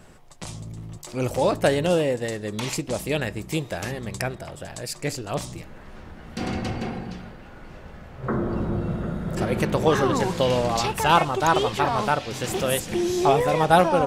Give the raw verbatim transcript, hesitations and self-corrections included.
El juego está lleno de, de, de mil situaciones distintas, ¿eh? Me encanta, o sea, es que es la hostia. Sabéis que estos juegos suelen ser todo avanzar, matar, avanzar, matar. Pues esto es avanzar, matar, pero